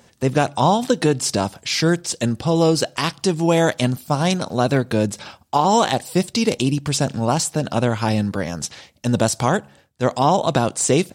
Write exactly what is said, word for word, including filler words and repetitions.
They've got all the good stuff, shirts and polos, activewear, and fine leather goods, all at fifty to eighty percent less than other high-end brands. And the best part? They're all about safe,